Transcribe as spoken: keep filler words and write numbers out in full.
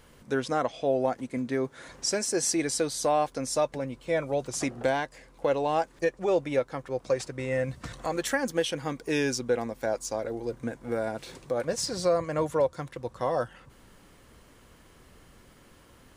There's not a whole lot you can do. Since this seat is so soft and supple and you can roll the seat back quite a lot, it will be a comfortable place to be in. Um, the transmission hump is a bit on the fat side, I will admit that, but this is um, an overall comfortable car.